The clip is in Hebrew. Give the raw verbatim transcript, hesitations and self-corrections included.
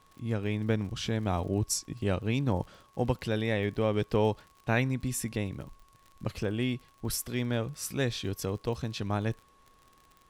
ירין בן משה מערוץ ירינו, או בכללי הידוע בתור טייני פי סי גיימר. בכללי הוא סטרימר סלש יוצר תוכן שמעלה